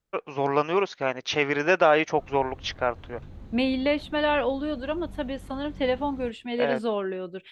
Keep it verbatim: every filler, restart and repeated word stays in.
zorlanıyoruz ki hani çeviride dahi çok zorluk çıkartıyor. Mailleşmeler oluyordur ama tabii sanırım telefon görüşmeleri Evet. zorluyordur.